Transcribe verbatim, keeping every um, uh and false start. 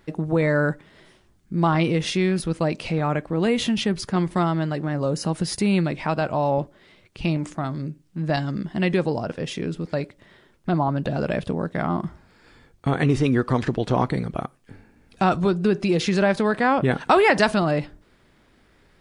like where my issues with like chaotic relationships come from and like my low self-esteem, like how that all came from them. And I do have a lot of issues with like my mom and dad that I have to work out. Uh, anything you're comfortable talking about? Uh, with, with the issues that I have to work out? Yeah. Oh yeah, definitely.